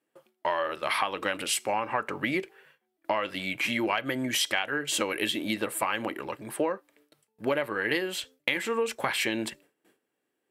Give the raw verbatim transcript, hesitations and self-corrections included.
Are the holograms that spawn hard to read? Are the G U I menus scattered so it isn't either find what you're looking for? Whatever it is, answer those questions